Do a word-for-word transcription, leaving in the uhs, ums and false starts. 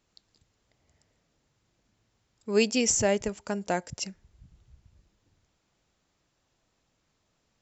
выйди из сайта вконтакте